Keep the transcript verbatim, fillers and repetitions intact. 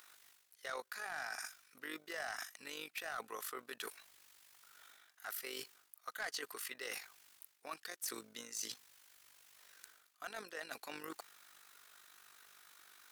Yaw kaa bere a n'ani twa abrɔfo bi do. Afei, ɔka kyerɛ Kofi dɛ wɔnka te obi nzi. Ɔnam dɛ na kɔmruku